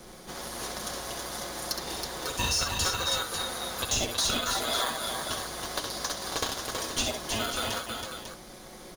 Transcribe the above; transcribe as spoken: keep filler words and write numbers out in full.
With this, I took a cheap shot. Cheap shot.